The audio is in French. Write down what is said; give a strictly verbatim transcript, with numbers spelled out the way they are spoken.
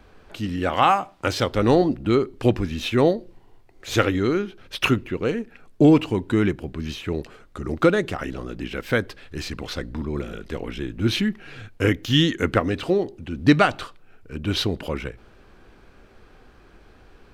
qu'il y aura un certain nombre de propositions sérieuses, structurées, autres que les propositions que l'on connaît, car il en a déjà faites, et c'est pour ça que Boulot l'a interrogé dessus, euh, qui euh, permettront de débattre de son projet.